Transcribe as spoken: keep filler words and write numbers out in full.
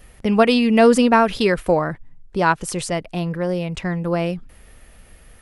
"Then what are you nosing about here for?" the officer said angrily and turned away.